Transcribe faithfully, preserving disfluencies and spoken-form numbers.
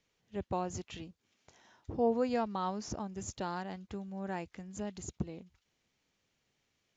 repository. Hover your mouse on the star and two more icons are displayed.